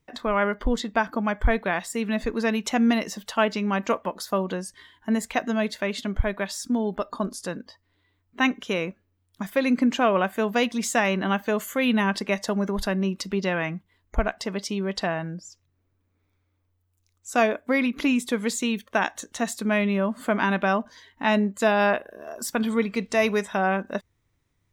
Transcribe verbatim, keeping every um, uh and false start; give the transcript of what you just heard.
where I reported back on my progress, even if it was only ten minutes of tidying my Dropbox folders, and this kept the motivation and progress small but constant. Thank you. I feel in control, I feel vaguely sane, and I feel free now to get on with what I need to be doing. Productivity returns. So really pleased to have received that testimonial from Annabelle, and uh, spent a really good day with her.